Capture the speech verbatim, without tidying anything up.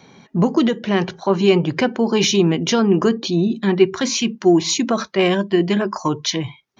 Beaucoup de plaintes proviennent du capo régime John Gotti, un des principaux supporters de Della Croce.